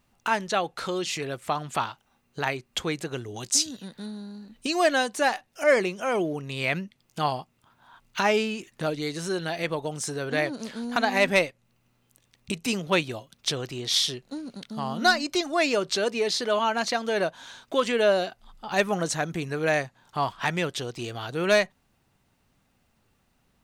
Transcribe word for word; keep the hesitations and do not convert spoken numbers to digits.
按照科学的方法来推这个逻辑。嗯嗯，因为呢，在二零二五年哦 ，i 也就是呢 Apple 公司对不对？嗯嗯嗯，它的 iPad 一定会有折叠式。嗯嗯嗯，哦，那一定会有折叠式的话，那相对的过去的 iPhone 的产品对不对？哦，还没有折叠嘛，对不对？